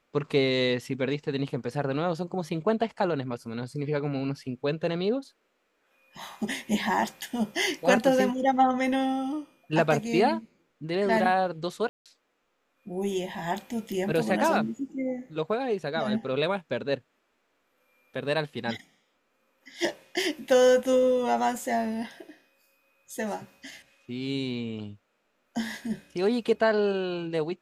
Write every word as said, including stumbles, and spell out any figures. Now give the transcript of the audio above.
porque si perdiste tenés que empezar de nuevo. Son como cincuenta escalones más o menos, significa como unos cincuenta enemigos. Es harto. ¿Cuánto Harto, sí. demora más o menos La hasta que... partida debe Claro. durar dos horas, Uy, es harto pero tiempo, se con acaba. razón dice que... Lo juegas y se acaba. El Claro. problema es perder, perder al final. Todo tu avance a- se va. Sí. Sí, oye, ¿qué tal The Witcher?